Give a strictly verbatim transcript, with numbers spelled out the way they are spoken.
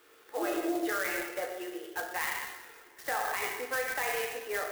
point during the beauty event. So I'm super excited to hear